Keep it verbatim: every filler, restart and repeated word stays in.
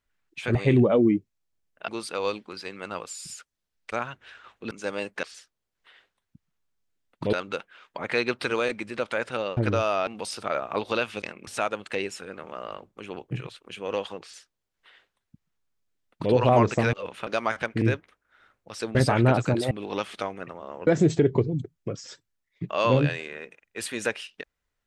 مش فاكر حلو ايه. قوي. جزء اول جزئين منها بس بتاعها. ولما زمان كان الكلام ده. وبعد كده جبت الروايه الجديده بتاعتها حلو. كده، بصيت على على الغلاف يعني الساعه متكيسه يعني، ما مش بب... مش بص... مش بقراها خالص. كنت الموضوع بروح صعب معرض الصراحه. الكتاب فجمع كام مم. كتاب واسيبهم سمعت الصراحه عنها كده، اصلا كان ان هي اسمهم بالغلاف بتاعهم هنا ما برضه. بس نشتري الكتب بس. اه تمام. يعني اسمي زكي.